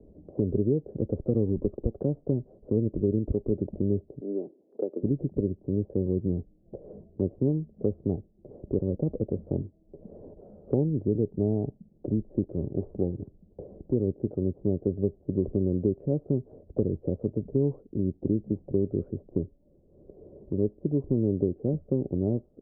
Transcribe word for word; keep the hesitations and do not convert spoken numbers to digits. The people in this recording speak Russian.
Всем привет, это второй выпуск подкаста. Сегодня поговорим про продуктивность дня. Как увеличить продуктивность своего дня. Начнем со сна. Первый этап – это сон. Сон делят на три цикла условно. Первый цикл начинается с двадцати двух ноль ноль до часу, второй с часа до трех и третий с трех до шести. С двадцати двух ноль ноль до часа у нас